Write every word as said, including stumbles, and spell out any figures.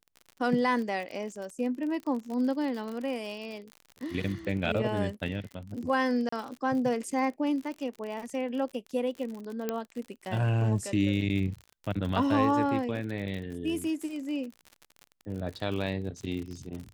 Homelander, eso. Siempre me confundo con el nombre de él. Glenn Vengador en Dios. español. Cuando, cuando él se da cuenta que puede hacer lo que quiere y que el mundo no lo va a criticar. Ah, como que sí. Cuando mata a ese tipo en el... Sí, sí, sí, sí. En la charla es así, sí, sí.